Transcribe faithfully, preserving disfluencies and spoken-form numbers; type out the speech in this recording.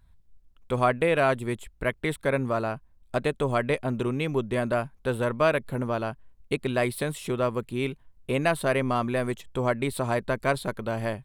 ਤੁਹਾਡੇ ਰਾਜ ਵਿੱਚ ਪ੍ਰੈਕਟਿਸ ਕਰਨ ਵਾਲਾ ਅਤੇ ਤੁਹਾਡੇ ਅੰਦਰੂਨੀ ਮੁੱਦਿਆਂ ਦਾ ਤਜਰਬਾ ਰੱਖਣ ਵਾਲਾ ਇੱਕ ਲਾਇਸੰਸ ਸ਼ੁਦਾ ਵਕੀਲ ਇਨ੍ਹਾਂ ਸਾਰੇ ਮਾਮਲਿਆਂ ਵਿੱਚ ਤੁਹਾਡੀ ਸਹਾਇਤਾ ਕਰ ਸਕਦਾ ਹੈ।